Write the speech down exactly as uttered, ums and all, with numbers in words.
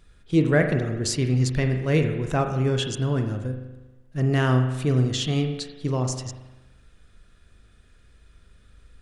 He had reckoned on receiving his payment later without Alyosha's knowing of it, and now, feeling ashamed, he lost his